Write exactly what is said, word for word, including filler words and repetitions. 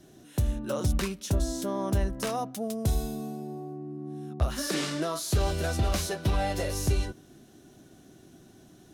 Los bichos son el top uno. Oh, sin nosotras no se puede, sin